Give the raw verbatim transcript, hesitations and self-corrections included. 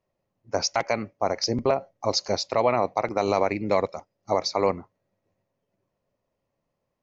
Destaquen, per exemple, els que es troben al Parc del Laberint d'Horta, a Barcelona.